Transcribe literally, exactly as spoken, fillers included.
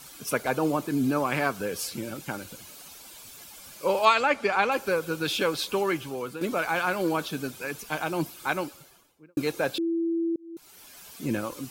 It's like, I don't want them to know I have this, you know, kind of thing. Oh, I like the I like the, the, the show Storage Wars. Anybody? I, I don't watch it. It's, I, I don't I don't we don't get that. You know,